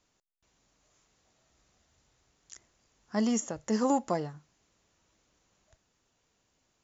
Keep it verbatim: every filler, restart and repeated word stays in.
алиса ты глупая